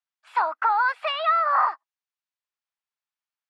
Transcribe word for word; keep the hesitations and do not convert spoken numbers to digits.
そこ押せよ。